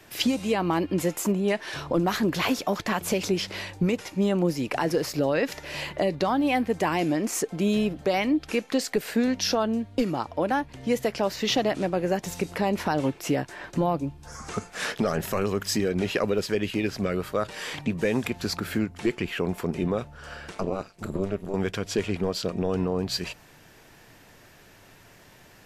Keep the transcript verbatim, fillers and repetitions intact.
Vier Diamanten sitzen hier und machen gleich auch tatsächlich mit mir Musik. Also es läuft. Äh, Donny and the Diamonds, die Band gibt es gefühlt schon immer, oder? Hier ist der Klaus Fischer, der hat mir aber gesagt, es gibt keinen Fallrückzieher. Morgen. Nein, Fallrückzieher nicht, aber das werde ich jedes Mal gefragt. Die Band gibt es gefühlt wirklich schon von immer, aber gegründet wurden wir tatsächlich neunzehnhundertneunundneunzig.